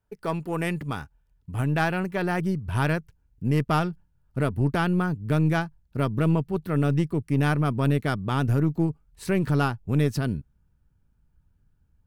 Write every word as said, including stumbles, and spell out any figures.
कम्पोनेन्टमा भण्डारणका लागि भारत, नेपाल र भुटानमा गङ्गा र ब्रह्मपुत्र नदीको किनारमा बनेका बाँधहरूको शृङ्खला हुनेछन्।